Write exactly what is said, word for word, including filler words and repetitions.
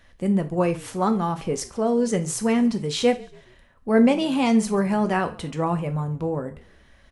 Then the boy flung off his clothes and swam to the ship, where many hands were held out to draw him on board.